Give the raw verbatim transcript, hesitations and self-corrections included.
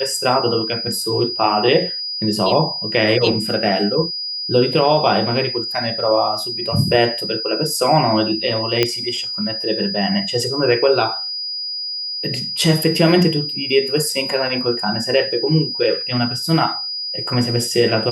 strada dopo che ha perso il padre, che ne so, Sì, ok, o un sì, fratello, lo ritrova e magari quel cane prova subito affetto per quella persona o, e- o lei si riesce a connettere per bene. Cioè, secondo te quella... Cioè, effettivamente tu ti dovessi incarnare in quel cane, sarebbe comunque, perché una persona è come se avesse la tua